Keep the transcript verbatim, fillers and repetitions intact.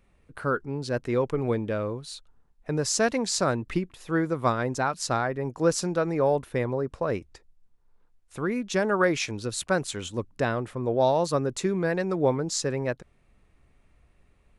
The curtains at the open windows, and the setting sun peeped through the vines outside and glistened on the old family plate. Three generations of Spencers looked down from the walls on the two men and the woman sitting at the